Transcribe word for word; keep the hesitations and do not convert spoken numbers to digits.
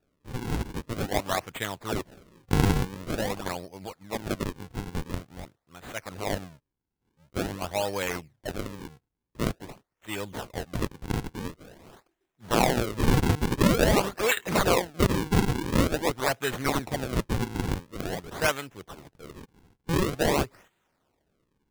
walking off of Channel three. Or, you know, what, what, my second home, in my hallway, field, we have this meeting coming the seventh with